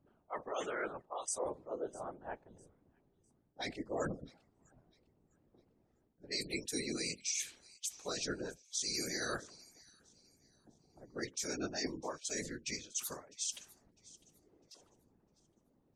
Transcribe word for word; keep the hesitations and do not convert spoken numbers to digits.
Our brother and apostle, Brother Don Atkinson. Thank you, Gordon. Good evening to you each. It's a pleasure to see you here. I greet you in the name of our Savior, Jesus Christ.